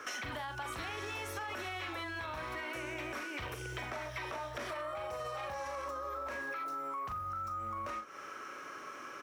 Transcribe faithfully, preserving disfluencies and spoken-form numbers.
До последней своей минуты.